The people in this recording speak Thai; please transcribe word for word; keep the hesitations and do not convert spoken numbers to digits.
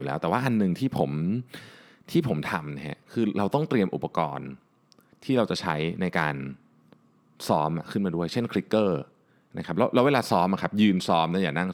อยู่แล้วแต่ว่าอันนึงที่ผมที่ผมทำเนี่ยคือเราต้องเตรียมอุปกรณ์ที่เราจะใช้ในการซ้อมขึ้นมาด้วยเช่นคลิกเกอร์นะครับแล้วแล้วเวลาซ้อมครับยืนซ้อมนะอย่านั่ง